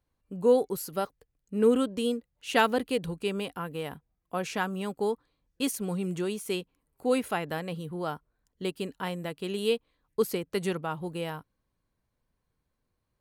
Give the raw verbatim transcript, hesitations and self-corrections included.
گو اس وقت نور الدین شاور کے دھوکے میں آگیا اور شامیوں کو اس مہم جوئی سے کوئی فائدہ نہیں ہوا لیکن آئندہ کے لیے اسے تجربہ ہو گیا ۔